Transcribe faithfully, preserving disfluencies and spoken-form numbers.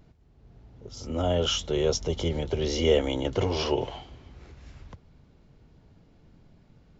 Знаешь, что я с такими друзьями не дружу.